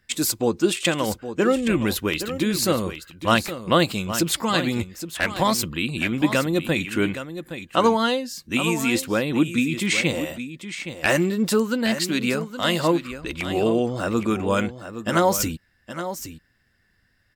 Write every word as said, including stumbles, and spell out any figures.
To support this channel, there are numerous ways to do so, like liking, subscribing, and possibly even becoming a patron. Otherwise, the easiest way would be to share. And until the next video, I hope that you all have a good one, and I'll see.